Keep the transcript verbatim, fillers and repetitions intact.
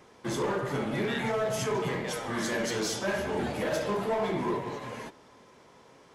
Resort Community Art Showcase presents a special guest performing group.